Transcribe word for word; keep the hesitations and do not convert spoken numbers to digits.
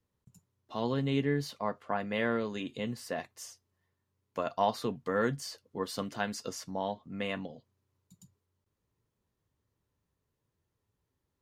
Pollinators are primarily insects, but also birds or sometimes a small mammal.